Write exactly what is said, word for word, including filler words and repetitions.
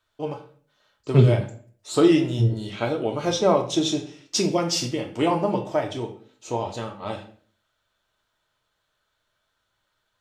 多嘛，对不对？嗯、所以你你还我们还是要就是静观其变，不要那么快就说好像哎。